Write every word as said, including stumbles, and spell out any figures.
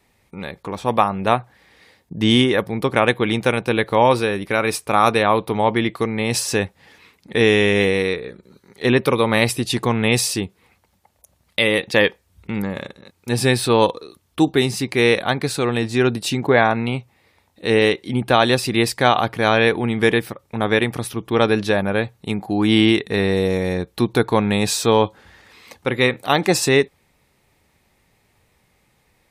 eh, con la sua banda di appunto creare quell'internet delle cose, di creare strade, automobili connesse, e elettrodomestici connessi, e cioè mh, nel senso, tu pensi che anche solo nel giro di cinque anni eh, in Italia si riesca a creare un vera, una vera infrastruttura del genere in cui eh, tutto è connesso, perché anche se